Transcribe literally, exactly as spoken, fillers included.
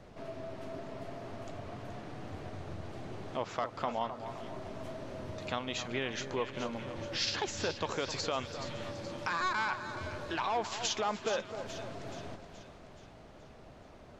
Oh fuck, come on. Ich kann doch nicht schon wieder die Spur aufgenommen. Scheiße, doch hört sich so an. Ah! Lauf, Schlampe!